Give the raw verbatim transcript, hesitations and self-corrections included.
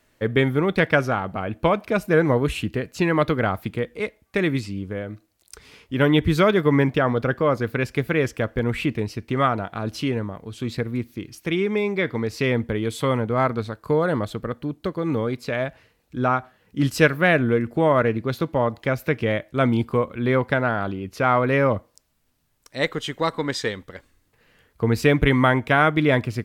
E benvenuti a Casaba, il podcast delle nuove uscite cinematografiche e televisive. In ogni episodio commentiamo tre cose fresche fresche appena uscite in settimana al cinema o sui servizi streaming. Come sempre io sono Edoardo Saccone, ma soprattutto con noi c'è la, il cervello e il cuore di questo podcast che è l'amico Leo Canali. Ciao Leo! Eccoci qua come sempre. Come sempre immancabili, anche se